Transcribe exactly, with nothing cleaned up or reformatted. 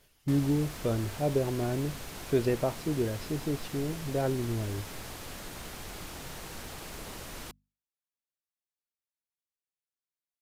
Hugo von Habermann faisait partie de la Sécession berlinoise.